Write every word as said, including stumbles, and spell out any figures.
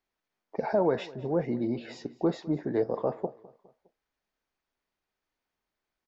Taḥawact n wahil-ik seg wasmi i telhiḍ ɣef uqḍun.